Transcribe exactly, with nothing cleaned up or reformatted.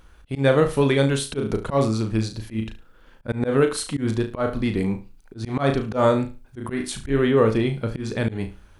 He never fully understood the causes of his defeat, and never excused it by pleading, as he might have done, the great superiority of his enemy.